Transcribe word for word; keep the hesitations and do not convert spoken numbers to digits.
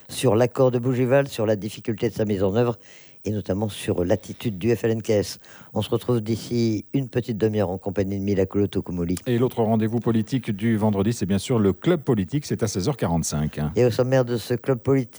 sur l'accord de Bougival, sur la difficulté de sa mise en œuvre et notamment sur l'attitude du F L N K S. On se retrouve d'ici une petite demi-heure en compagnie de Mila Kouloto-Koumouli. Et l'autre rendez-vous politique du vendredi, c'est bien sûr le Club Politique, c'est à seize heures quarante-cinq. Et au sommaire de ce Club Politique,